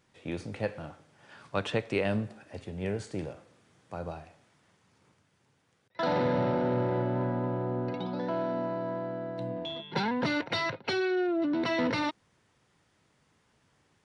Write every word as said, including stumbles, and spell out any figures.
Using Kettner, or check the amp at your nearest dealer. Bye bye.